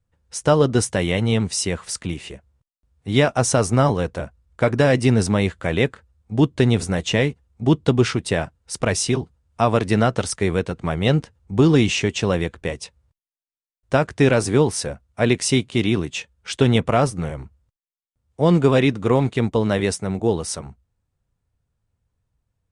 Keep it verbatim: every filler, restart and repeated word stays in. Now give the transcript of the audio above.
стало достоянием всех в Склифе. Я осознал это, когда один из моих коллег, будто невзначай, будто бы шутя, спросил, а в ординаторской в этот момент было еще человек пять. «Так ты развелся, Алексей Кириллыч, что не празднуем?» Он говорит громким полновесным голосом.